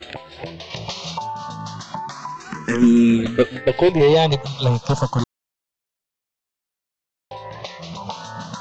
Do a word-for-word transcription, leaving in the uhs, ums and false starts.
تقول لي يعني كيف أكل